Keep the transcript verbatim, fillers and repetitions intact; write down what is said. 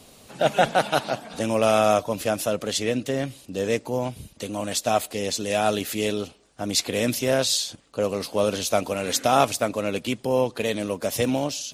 Tengo la confianza del presidente, de Deco, tengo un staff que es leal y fiel a mis creencias. Creo que los jugadores están con el staff, están con el equipo, creen en lo que hacemos